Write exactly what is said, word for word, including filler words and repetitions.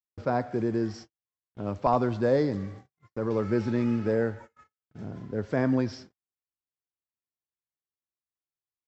the fact that it is uh, Father's Day and several are visiting their uh, their families